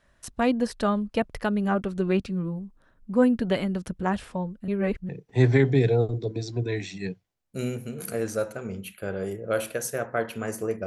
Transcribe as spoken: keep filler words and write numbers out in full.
Despite the storm kept coming out of the waiting room, going to the end of the platform and reverberando a mesma energia. Uhum, exatamente, cara. Eu acho que essa é a parte mais legal.